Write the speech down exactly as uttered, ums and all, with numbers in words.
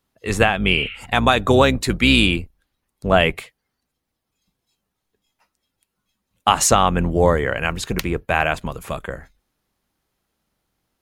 Is that me? Am I going to be like Assam in Warrior, and I'm just going to be a badass motherfucker?